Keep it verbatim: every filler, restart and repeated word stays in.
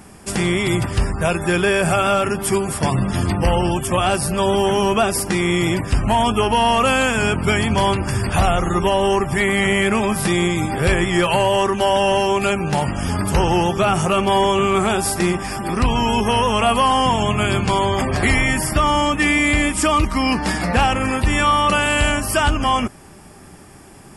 در دل هر طوفان با تو از نو بستیم ما دوباره پیمان هر بار پیروزی ای آرمان ما تو قهرمان هستی روح و روان ما ایستادی چون کوه در دیار سلمان